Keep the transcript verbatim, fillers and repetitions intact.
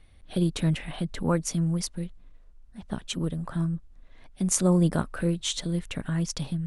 Hetty turned her head towards him, whispered, "I thought you wouldn't come," and slowly got courage to lift her eyes to him.